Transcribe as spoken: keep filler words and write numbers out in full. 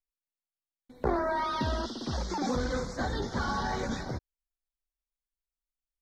Word seven five.